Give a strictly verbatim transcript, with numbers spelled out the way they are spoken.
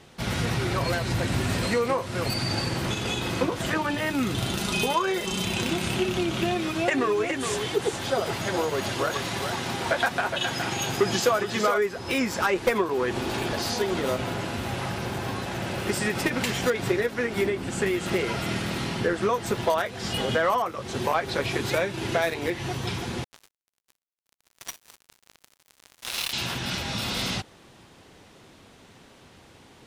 You're not allowed to take pictures. You're not filming. I'm not filming him, boy. Hemorrhoids. Shut up. Hemorrhoids, right? We've decided Jimmo is, is a hemorrhoid. A singular. This is a typical street scene. Everything you need to see is here. There's lots of bikes, or there are lots of bikes, I should say. Bad English.